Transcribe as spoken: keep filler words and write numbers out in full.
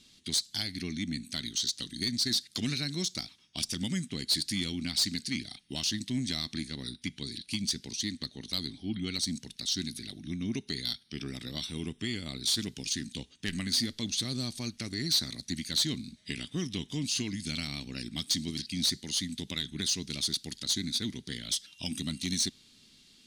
agroalimentarios estadounidenses como la langosta. Hasta el momento existía una asimetría. Washington ya aplicaba el tipo del quince por ciento acordado en julio a las importaciones de la Unión Europea, pero la rebaja europea al cero por ciento permanecía pausada a falta de esa ratificación. El acuerdo consolidará ahora el máximo del quince por ciento para el grueso de las exportaciones europeas, aunque mantiene ese